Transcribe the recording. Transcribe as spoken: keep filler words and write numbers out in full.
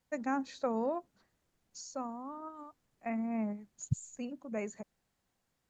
Você gastou só é, cinco, dez reais.